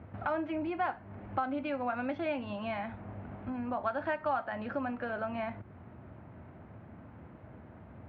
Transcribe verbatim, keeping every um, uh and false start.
เอาจริงพี่แบบตอนที่ดิวกันไว้มันไม่ใช่อย่างนี้ไงอืมบอกว่าจะแค่กอดแต่อันนี้คือมันเกินแล้วไง